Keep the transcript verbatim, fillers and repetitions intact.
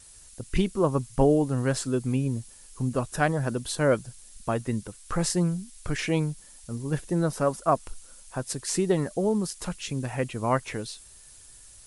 The people of a bold and resolute mien, whom D'Artagnan had observed, by dint of pressing, pushing, and lifting themselves up, had succeeded in almost touching the hedge of archers.